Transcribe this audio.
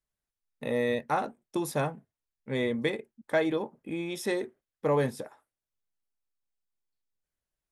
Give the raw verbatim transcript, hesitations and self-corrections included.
Eh, A, Tusa, eh, B, Cairo y C, Provenza.